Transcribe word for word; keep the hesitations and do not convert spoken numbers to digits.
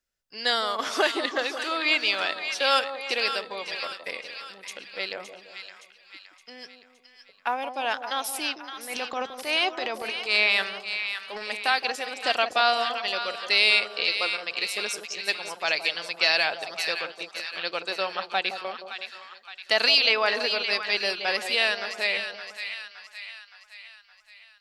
No, bueno, estuvo bien igual. Yo creo que tampoco me corté mucho el pelo. Mm, A ver, para. No, sí, me lo corté, pero porque mm, como me estaba creciendo este rapado, me lo corté eh, cuando me creció lo suficiente como para que no me quedara demasiado cortito. Me lo corté todo más parejo. Terrible igual ese corte de pelo, parecía, no sé,